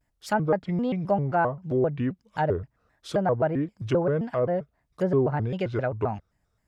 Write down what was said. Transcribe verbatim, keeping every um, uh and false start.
सानजाथिंनि गंगा ब'दिप आरो सोनाबारि जौयेन आरो गोजौ हानि गेजेराव दं।